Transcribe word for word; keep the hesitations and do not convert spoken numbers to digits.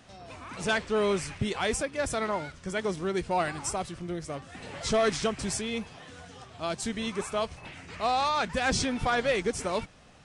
Zach throws B ice, I guess. I don't know, because that goes really far and it stops you from doing stuff. Charge, jump to C. Uh, two B, good stuff. Ah, dash in five A, good stuff.